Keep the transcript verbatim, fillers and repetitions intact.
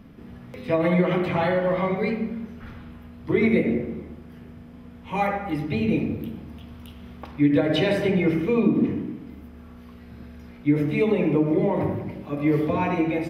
Telling you I'm tired or hungry? Breathing. Heart is beating. You're digesting your food. You're feeling the warmth of your body against